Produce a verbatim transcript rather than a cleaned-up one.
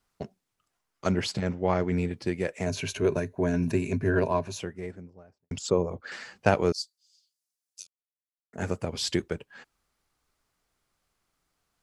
understand why we needed to get answers to it, like when the Imperial officer gave him the last name Solo. That was, I thought that was stupid.